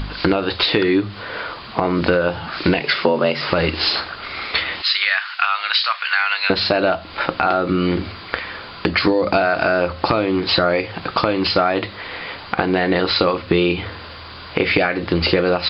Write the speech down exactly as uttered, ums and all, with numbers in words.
another two on the next four base plates. So yeah, I'm going to stop it now and I'm going to set up um, a draw, uh, a clone, sorry, a clone side, and then it'll sort of be, if you added them together, that's